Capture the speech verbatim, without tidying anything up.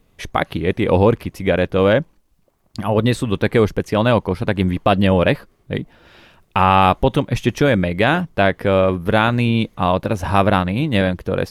špaky, tie ohorky cigaretové a odnesú do takého špeciálneho koša, tak im vypadne orech. Hej. A potom ešte čo je mega, tak vrany, ale teraz havrany, neviem ktoré